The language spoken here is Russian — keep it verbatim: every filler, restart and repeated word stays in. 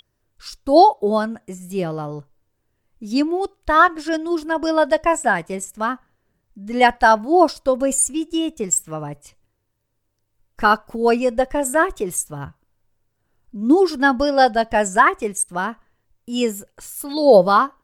Что он сделал? Ему также нужно было доказательство для того, чтобы свидетельствовать. Какое доказательство? Нужно было доказательство из слова